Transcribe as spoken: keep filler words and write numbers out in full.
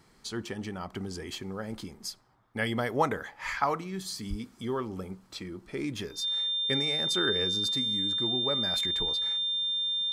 search engine optimization rankings. Now you might wonder, how do you see your link to pages? And the answer is, is to use Google Webmaster Tools.